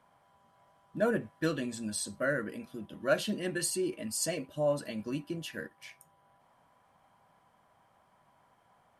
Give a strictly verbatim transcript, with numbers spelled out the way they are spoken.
Noted buildings in the suburb include the Russian Embassy and Saint Paul's Anglican Church.